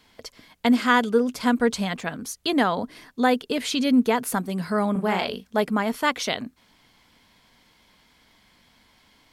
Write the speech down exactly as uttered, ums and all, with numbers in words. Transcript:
and had little temper tantrums, you know, like if she didn't get something her own way, like my affection.